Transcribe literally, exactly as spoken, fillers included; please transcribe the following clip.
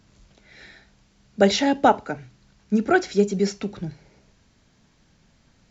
Большая папка, не против я тебе стукну?